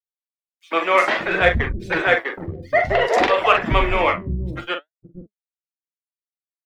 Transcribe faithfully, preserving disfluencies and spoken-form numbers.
ممنوع الأكل الأكل الضحك ممنوع.